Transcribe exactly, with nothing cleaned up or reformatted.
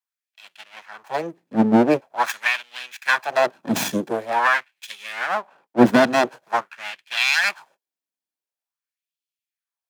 Something, the movie also Adam Wayne's character that a superhero to you? Was that not the good guy?